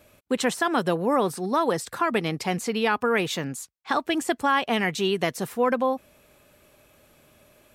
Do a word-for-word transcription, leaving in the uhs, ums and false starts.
which are some of the world's lowest carbon intensity operations, helping supply energy that's affordable,